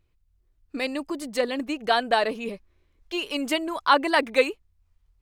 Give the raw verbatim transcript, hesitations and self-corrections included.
ਮੈਨੂੰ ਕੁੱਝ ਜਲਣ ਦੀ ਗੰਧ ਆ ਰਹੀ ਹੈ। ਕੀ ਇੰਜਣ ਨੂੰ ਅੱਗ ਲੱਗ ਗਈ?